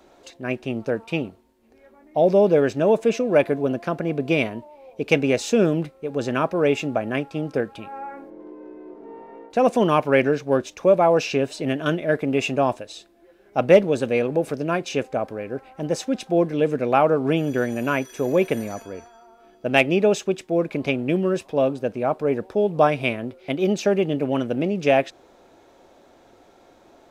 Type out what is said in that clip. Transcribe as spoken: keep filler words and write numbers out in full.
nineteen thirteen. Although there is no official record when the company began, it can be assumed it was in operation by nineteen thirteen. Telephone operators worked twelve-hour shifts in an unair-conditioned office. A bed was available for the night shift operator, and the switchboard delivered a louder ring during the night to awaken the operator. The magneto switchboard contained numerous plugs that the operator pulled by hand and inserted into one of the many jacks.